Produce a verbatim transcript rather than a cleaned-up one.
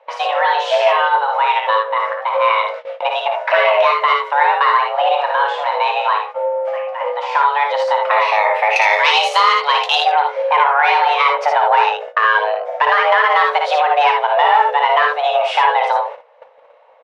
So you really show the weight above that the head. And if you can kind of get that through by like leading the motion with maybe like the shoulder just to for sure, for sure. raise that, like it'll it'll really add to the weight. Um, but not not enough that you wouldn't be able to move, but enough that you can show there's a